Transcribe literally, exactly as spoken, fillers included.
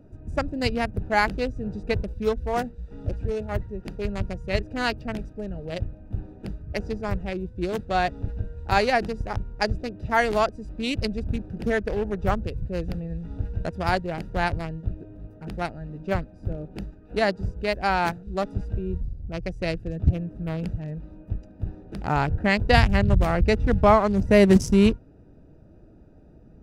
something that you have to practice and just get the feel for. It's really hard to explain, like I said. It's kind of like trying to explain a whip. It's just on how you feel, but uh, yeah, just I, I just think carry lots of speed and just be prepared to over jump it, because I mean that's what I did. I flatlined, I flatlined the jump. So yeah, just get uh, lots of speed, like I said, for the tenth millionth time. Uh, crank that handlebar. Get your butt on the side of the seat.